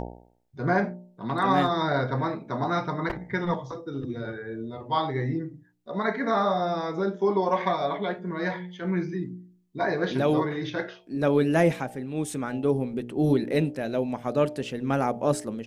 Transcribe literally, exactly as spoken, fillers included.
تمام. طب ما تمام. انا طب انا طب انا طب انا كده لو خسرت ال- الاربعه اللي جايين، طب ما انا كده زي الفل، واروح اروح لعيبه مريح شامبيونز ليج. لا يا باشا، الدوري لو ليه شكل. لو اللائحة في الموسم عندهم بتقول انت لو ما حضرتش الملعب اصلا